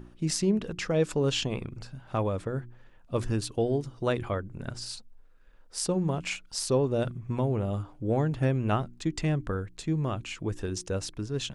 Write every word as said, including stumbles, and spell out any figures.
He seemed a trifle ashamed, however, of his old lightheartedness, so much so that Mona warned him not to tamper too much with his disposition.